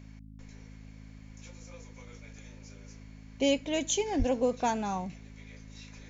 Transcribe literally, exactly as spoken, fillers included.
переключи на другой канал